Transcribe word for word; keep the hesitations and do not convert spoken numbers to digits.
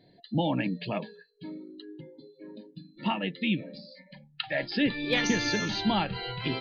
Morning Cloak. Polyphemus. That's it. Yes. You're so smart.